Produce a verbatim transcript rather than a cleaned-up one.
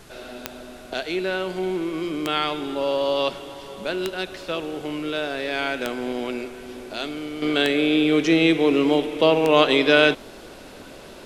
أإله مع الله بل أكثرهم لا يعلمون أمن يجيب المضطر إذا